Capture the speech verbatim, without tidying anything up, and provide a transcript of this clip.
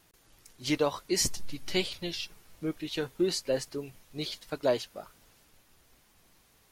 Jedoch ist die technisch mögliche Höchstleistung nicht vergleichbar.